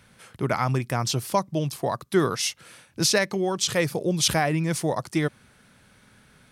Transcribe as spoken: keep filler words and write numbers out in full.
door de Amerikaanse vakbond voor acteurs. De S A G Awards geven onderscheidingen voor acteer.